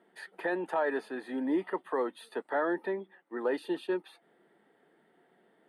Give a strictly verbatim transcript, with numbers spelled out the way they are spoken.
Ken Titus's unique approach to parenting, relationships,